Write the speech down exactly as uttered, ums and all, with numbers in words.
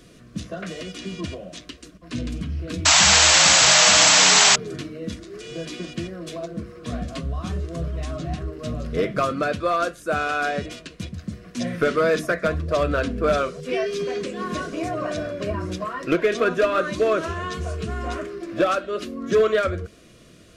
Sunday, Super Bowl. The severe weather threat. A live look now at Amarillo. Here comes my broadside. February second, two thousand twelve. We are expecting severe weather. We have live. Looking for George Bush. George Bush Junior